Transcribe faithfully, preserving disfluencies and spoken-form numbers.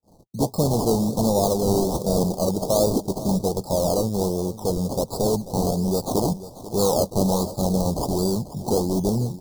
Bitcoin is in, in a lot of ways an arbitrage between Boulder, Colorado, where we're recording this episode, and New York City, where Equinor is kind of on Twitter, they're leading